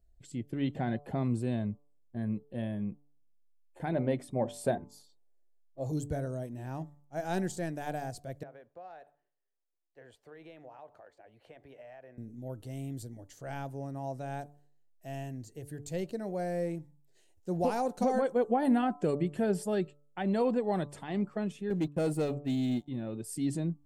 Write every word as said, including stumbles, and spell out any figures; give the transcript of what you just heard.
sixty-three kind of comes in and and kind of makes more sense. Well, who's better right now? I, I understand that aspect of it, but there's three-game wild cards now. You can't be adding more games and more travel and all that. And if you're taking away the wild card... Wait, wait, why not, though? Because, like, I know that we're on a time crunch here because of the, you know, the season.